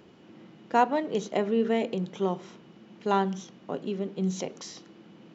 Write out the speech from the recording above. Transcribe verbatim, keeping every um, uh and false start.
carbon is everywhere in cloth plants or even insects